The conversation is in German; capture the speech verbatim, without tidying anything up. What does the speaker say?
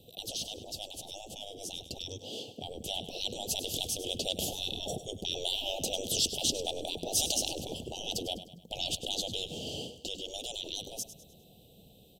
einzuschränken, was wir in der Vergangenheit gesagt haben. Ähm, wir halten uns ja die Flexibilität vor, auch über mehrere Themen zu sprechen, denn da passiert das einfach. Also wir beleuchten also die, die, die Medienereignisse